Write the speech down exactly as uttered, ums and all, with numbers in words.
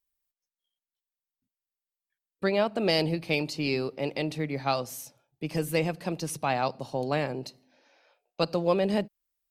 Bring out the men who came to you and entered your house, because they have come to spy out the whole land. But the woman had